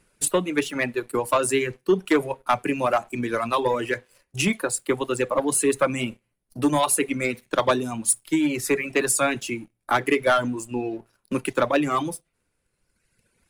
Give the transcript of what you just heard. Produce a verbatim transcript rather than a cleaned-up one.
todo investimento que eu vou fazer, tudo que eu vou aprimorar e melhorar na loja, dicas que eu vou trazer para vocês também do nosso segmento que trabalhamos, que seria interessante agregarmos no, no que trabalhamos.